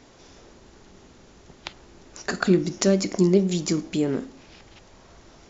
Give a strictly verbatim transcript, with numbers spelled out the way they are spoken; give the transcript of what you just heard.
как любит адик ненавидел пену